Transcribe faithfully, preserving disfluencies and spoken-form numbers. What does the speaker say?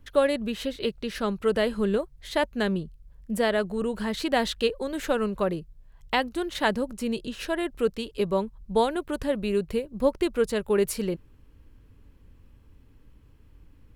ছত্তিশগড়ের বিশেষ একটি সম্প্রদায় হল সতনামি, যারা গুরু ঘাসীদাসকে অনুসরণ করে, একজন সাধক যিনি ঈশ্বরের প্রতি এবং বর্ণপ্রথার বিরুদ্ধে ভক্তি প্রচার করেছিলেন।